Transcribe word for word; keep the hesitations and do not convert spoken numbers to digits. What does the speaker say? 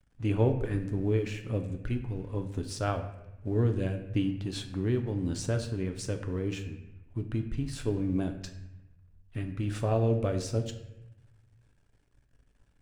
The hope and the wish of the people of the South were that the disagreeable necessity of separation would be peacefully met and be followed by such